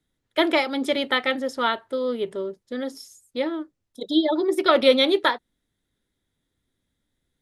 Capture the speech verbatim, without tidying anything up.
Kan kayak menceritakan sesuatu gitu. Terus ya, jadi aku mesti kalau dia nyanyi tak